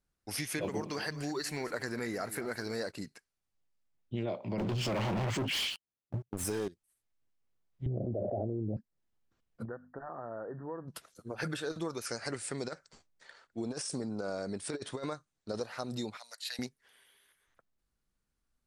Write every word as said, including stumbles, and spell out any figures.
وفي فيلم طب برضو بحبه اسمه الأكاديمية، عارف فيلم الأكاديمية أكيد. لا برضه بصراحة ما اعرفوش. ازاي؟ ده بتاع مين ده؟ ده بتاع ادوارد. ما بحبش ادوارد بس كان حلو في الفيلم ده. وناس من من فرقة واما، نادر حمدي ومحمد شامي.